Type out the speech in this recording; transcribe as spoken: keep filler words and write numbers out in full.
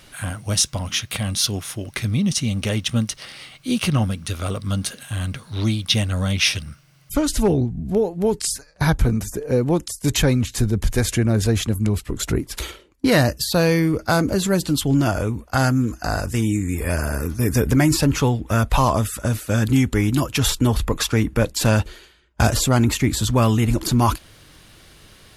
at West Berkshire Council for Community Engagement, Economic Development and Regeneration. First of all, what, what's happened? Uh, what's the change to the pedestrianisation of Northbrook Street? Yeah, so um, as residents will know, um, uh, the, uh, the, the the main central uh, part of, of uh, Newbury, not just Northbrook Street, but uh, uh, surrounding streets as well, leading up to Market.